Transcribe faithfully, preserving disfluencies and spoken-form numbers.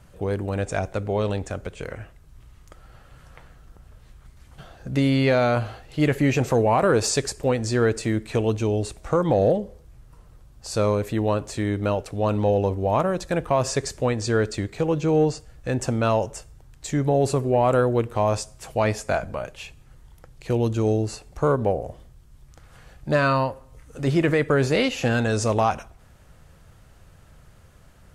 liquid when it's at the boiling temperature. The uh, heat of fusion for water is six point zero two kilojoules per mole. So if you want to melt one mole of water, it's going to cost six point zero two kilojoules, and to melt two moles of water would cost twice that much, kilojoules per mole. Now, the heat of vaporization is a lot